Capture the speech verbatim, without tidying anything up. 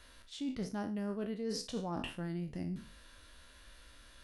She does not know what it is to want for anything.